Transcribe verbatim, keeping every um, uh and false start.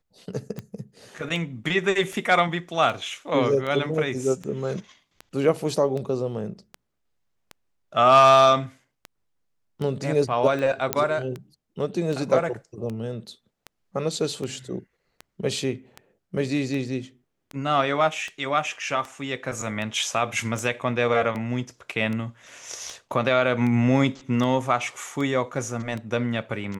Um bocadinho de bebida e ficaram bipolares. Fogo, olhem para Exatamente, isso. exatamente. Tu já foste a algum casamento? Ah, Não tinhas epá, ido olha, àquele agora, casamento? Não tinhas ido agora àquele que. casamento? Ah, não sei se foste tu. Mas sim. Mas diz, diz, diz. Não, eu acho, eu acho que já fui a casamentos, sabes? Mas é quando eu era muito pequeno. Quando eu era muito novo, acho que fui ao casamento da minha prima.